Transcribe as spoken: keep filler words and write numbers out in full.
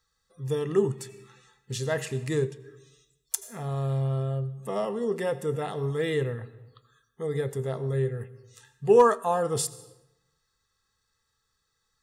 the loot, which is actually good. Uh, but we will get to that later. We'll get to that later. Boar are the